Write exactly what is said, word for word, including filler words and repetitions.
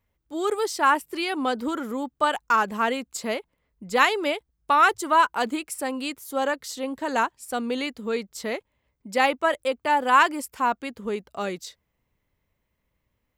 पूर्व शास्त्रीय मधुर रूप पर आधारित छै जाहिमे पाँच वा अधिक सङ्गीत स्वरक शृंखला सम्मिलित होइत छै जाहि पर एकटा राग स्थापित होइत अछि।